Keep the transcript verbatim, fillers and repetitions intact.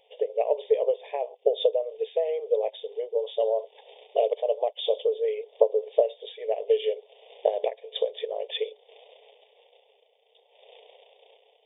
thing. Now, obviously, others have also done the same, the likes of Google and so on, uh, but kind of Microsoft was the probably the first to see that vision uh, back in twenty nineteen.